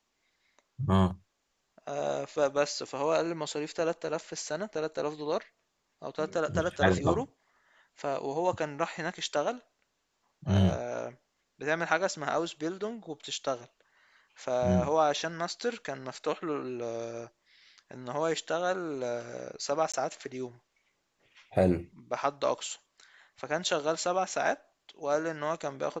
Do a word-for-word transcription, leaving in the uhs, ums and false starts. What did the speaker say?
اه. آه، فبس فهو قال المصاريف تلات آلاف في السنة، تلات آلاف دولار او مش تلات آلاف حلو طبعا. يورو. ف وهو كان راح هناك اشتغل. امم. آه، بتعمل حاجة اسمها اوس بيلدونج وبتشتغل. امم. فهو عشان ماستر كان مفتوح له ال- ان هو يشتغل آه، سبع ساعات في اليوم حلو. بحد اقصى. فكان شغال سبع ساعات، وقال ان هو كان بياخد